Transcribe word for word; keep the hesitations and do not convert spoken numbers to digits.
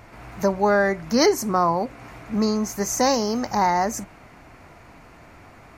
The word gizmo means the same as